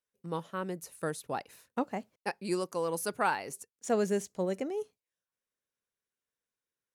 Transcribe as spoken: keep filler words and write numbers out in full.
Muhammad's first wife. Okay. Uh, you look a little surprised. So is this polygamy?